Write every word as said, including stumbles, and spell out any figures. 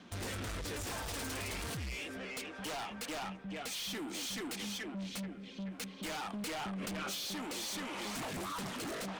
Just have to leave. Yeah, yeah, yeah. Shoot, shoot, shoot, shoot. Yeah, yeah, yeah. Shoot, shoot.